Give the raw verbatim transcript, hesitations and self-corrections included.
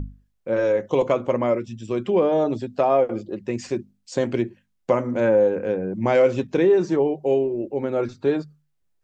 é, colocado para maiores de dezoito anos e tal, ele, ele tem que ser sempre para é, é, maiores de treze ou, ou, ou menores de treze.